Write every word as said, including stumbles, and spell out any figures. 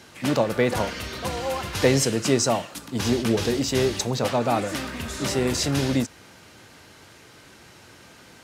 舞蹈的 battle、dancer 的介绍，以及我的一些从小到大的一些心路历程。